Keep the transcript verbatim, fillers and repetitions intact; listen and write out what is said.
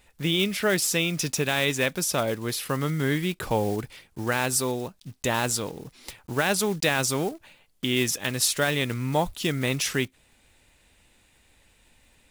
The intro scene to today's episode was from a movie called Razzle Dazzle. Razzle Dazzle is an Australian mockumentary.